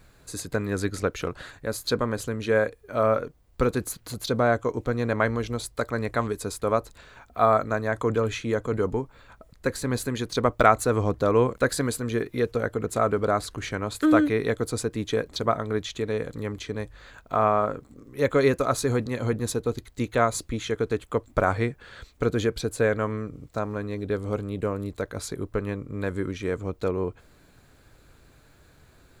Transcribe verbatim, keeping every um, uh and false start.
si si ten jazyk zlepšil. Já si třeba myslím, že uh, pro ty, co třeba jako úplně nemají možnost takhle někam vycestovat uh, na nějakou delší jako dobu, tak si myslím, že třeba práce v hotelu, tak si myslím, že je to jako docela dobrá zkušenost mm. taky, jako co se týče třeba angličtiny, němčiny. A jako je to asi hodně, hodně se to týká spíš jako teďko Prahy, protože přece jenom tamhle někde v Horní Dolní tak asi úplně nevyužije v hotelu